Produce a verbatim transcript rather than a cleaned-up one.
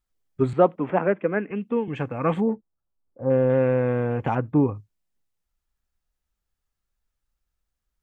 بالظبط. وفي حاجات كمان انتوا مش هتعرفوا آه تعدوها.